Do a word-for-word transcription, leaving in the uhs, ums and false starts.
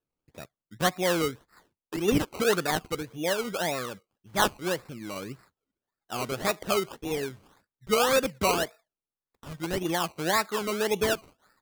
Buffalo is elite quarterback, but his lows are Zach Wilson lows. Uh, their head coach is good, but he maybe lost the locker room a little bit.